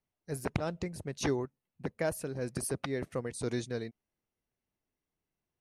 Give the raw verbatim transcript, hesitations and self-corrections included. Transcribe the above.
As the plantings matured, the castle has disappeared from its original intention.